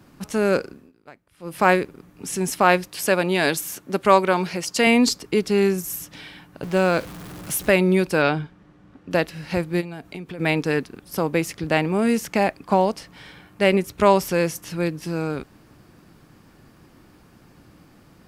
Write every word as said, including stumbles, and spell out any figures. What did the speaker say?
After like for five, since five to seven years, the program has changed. It is the spay neuter that have been implemented. So basically the animal is caught, then it's processed with uh,